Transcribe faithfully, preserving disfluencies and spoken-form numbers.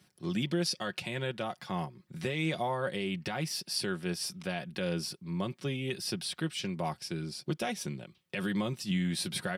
Libris Arcana dot com. They are a dice service that does monthly subscription boxes with dice in them. Every month you subscribe